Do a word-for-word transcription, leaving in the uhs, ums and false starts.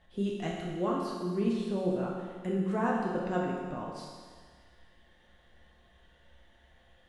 He at once reached over and grabbed the public pulse.